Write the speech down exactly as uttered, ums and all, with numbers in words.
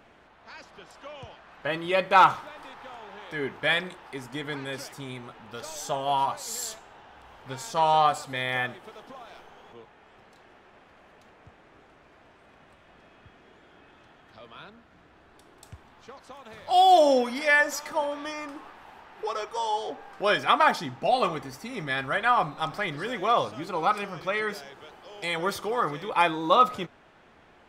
Ben Yedda. Dude, Ben is giving this team the sauce. The sauce, man. Oh, yes, Coleman. What a goal. What is, I'm actually balling with this team, man. Right now, I'm, I'm playing really well. Using a lot of different players. And we're scoring. We do. I love Kim.